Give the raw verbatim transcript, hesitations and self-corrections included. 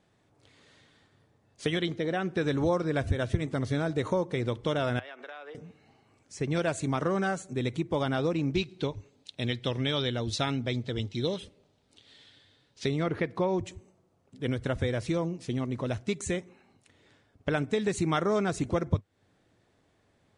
Señor integrante del board de la Federación Internacional de Hockey, doctora Danae Andrade, señoras cimarronas del equipo ganador invicto en el torneo de Lausanne veinte veintidós, señor head coach de nuestra federación, señor Nicolás Tixe, plantel de cimarronas y cuerpo